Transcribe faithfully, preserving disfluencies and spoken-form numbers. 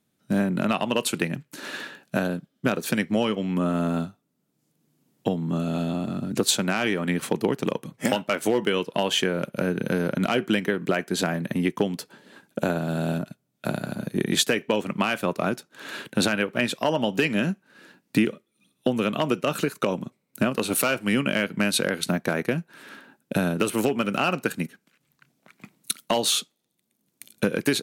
En nou, allemaal dat soort dingen. Uh, ja, dat vind ik mooi om, uh, om uh, dat scenario in ieder geval door te lopen. Ja. Want bijvoorbeeld als je uh, uh, een uitblinker blijkt te zijn en je komt... Uh, uh, je steekt boven het maaiveld uit, dan zijn er opeens allemaal dingen die onder een ander daglicht komen. Ja, want als er vijf miljoen er- mensen ergens naar kijken, uh, dat is bijvoorbeeld met een ademtechniek. Als uh, het is